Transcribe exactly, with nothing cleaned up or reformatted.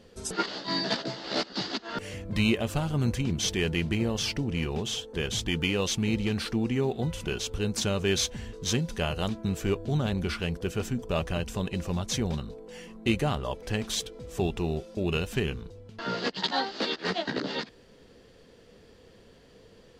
Die erfahrenen Teams der De Beers Studios, des De Beers Medienstudio und des Printservice sind Garanten für uneingeschränkte Verfügbarkeit von Informationen, egal ob Text, Foto oder Film.